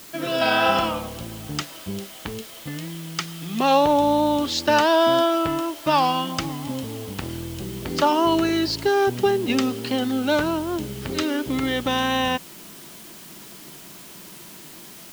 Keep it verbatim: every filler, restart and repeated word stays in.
Most of all, it's always good when you can love everybody.